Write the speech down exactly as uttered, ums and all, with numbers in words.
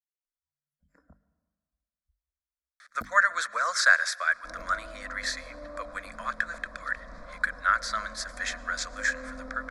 The porter was well satisfied with the money he had received, but when he ought to have departed, he could not summon sufficient resolution for the purpose.